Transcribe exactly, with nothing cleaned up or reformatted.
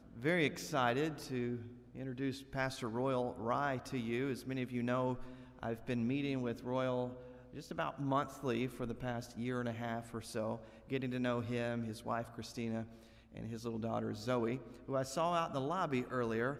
Very excited to introduce Pastor Royal Rye to you. As many of you know, I've been meeting with Royal just about monthly for the past year and a half or so, getting to know him, his wife Christina, and his little daughter Zoe, who I saw out in the lobby earlier.